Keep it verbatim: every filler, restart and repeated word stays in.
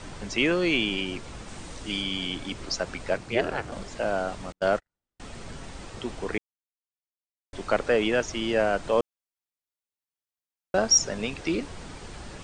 vencido y, y, y pues a picar piedra, ¿no? O sea, mandar tu currículum, tu carta de vida así a todos en LinkedIn